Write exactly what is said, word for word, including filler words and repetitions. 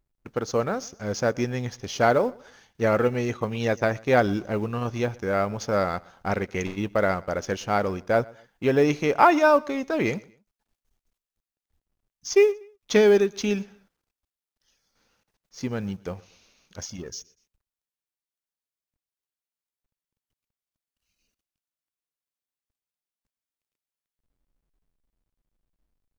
personas, o sea, tienen este Shadow, y agarró y me dijo, mira, sabes que algunos días te vamos a, a requerir para, para hacer Shadow y tal. Y yo le dije, ah, ya, ok, está bien. Sí, chévere, chill. Sí, manito, así es.